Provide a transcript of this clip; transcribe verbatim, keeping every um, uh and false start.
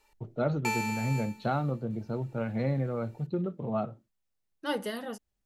gustarse, te terminas enganchando, te empieza a gustar el género, es cuestión de probar. No, y tienes razón.